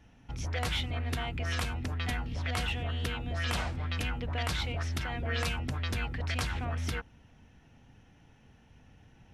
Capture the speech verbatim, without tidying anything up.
Seduction in a magazine, endless pleasure in limousine. In the back shakes a tambourine, nicotine from silk.